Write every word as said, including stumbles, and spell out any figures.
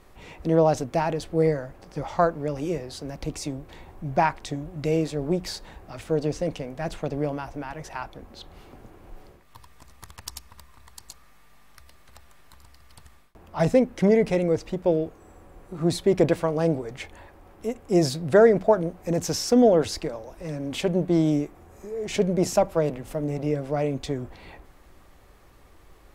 And you realize that that is where the heart really is, and that takes you back to days or weeks of further thinking. That's where the real mathematics happens. I think communicating with people who speak a different language is very important, and it's a similar skill and shouldn't be, shouldn't be separated from the idea of writing to